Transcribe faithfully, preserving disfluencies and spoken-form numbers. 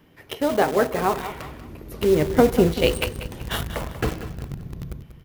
Killed that workout. Give me a protein shake.